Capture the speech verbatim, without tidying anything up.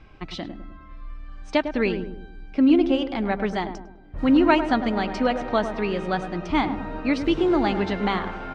Action. Step three. Communicate and represent. When you write something like two x plus three is less than ten, you're speaking the language of math.